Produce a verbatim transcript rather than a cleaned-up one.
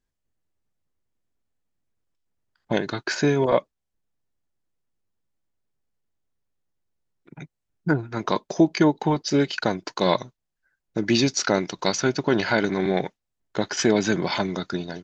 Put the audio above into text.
はい、学生は、うんなんか公共交通機関とか、美術館とか、そういうところに入るのも、学生は全部半額になり